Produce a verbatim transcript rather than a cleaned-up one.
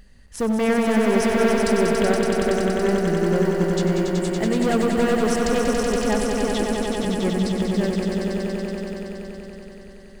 So Mariana was hurried to a dark prison room and loaded with chains, and the yellow bird was taken to the castle kitchen and given to the judge.